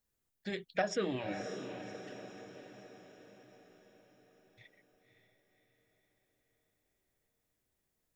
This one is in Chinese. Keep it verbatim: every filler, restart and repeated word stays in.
对，但是我